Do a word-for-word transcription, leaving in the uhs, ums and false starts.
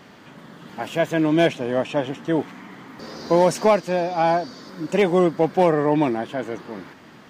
Așa se numește, eu așa știu. O scoarță a întregului popor român, așa să spun.